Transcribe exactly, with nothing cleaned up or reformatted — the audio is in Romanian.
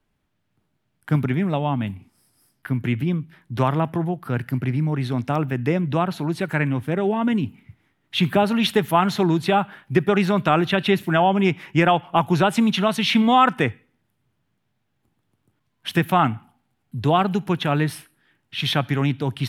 Când privim la oameni, când privim doar la provocări, când privim orizontal, vedem doar soluția care ne oferă oamenii. Și în cazul lui Ștefan, soluția de pe orizontal, ceea ce spuneau oamenii, erau acuzații mincinoase și moarte. Ștefan, doar după ce a ales și și-a pironit ochii